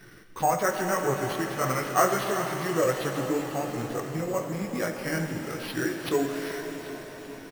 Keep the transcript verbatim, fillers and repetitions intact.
Contact your network this week, feminist. As I started to do that, I started to build confidence that, you know what, maybe I can do this, right? So